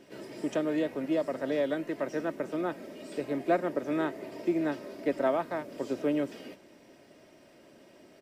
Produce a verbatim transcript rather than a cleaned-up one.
luchando día con día para salir adelante, para ser una persona ejemplar, una persona digna que trabaja por sus sueños.